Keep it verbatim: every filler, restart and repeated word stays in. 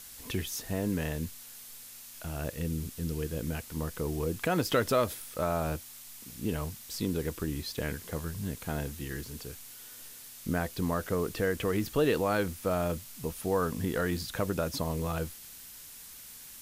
Enter Sandman uh, in in the way that Mac DeMarco would. Kind of starts off, uh, you know, seems like a pretty standard cover, and it kind of veers into Mac DeMarco territory. He's played it live uh, before, he, or he's covered that song live